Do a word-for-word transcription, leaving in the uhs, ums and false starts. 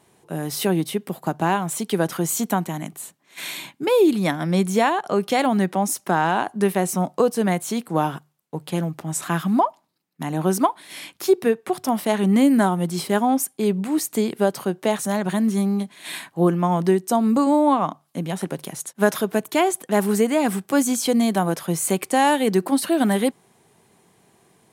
euh, sur YouTube, pourquoi pas, ainsi que votre site internet. Mais il y a un média auquel on ne pense pas de façon automatique, voire auquel on pense rarement, malheureusement, qui peut pourtant faire une énorme différence et booster votre personal branding. Roulement de tambour, eh bien c'est le podcast. Votre podcast va vous aider à vous positionner dans votre secteur et de construire une réputation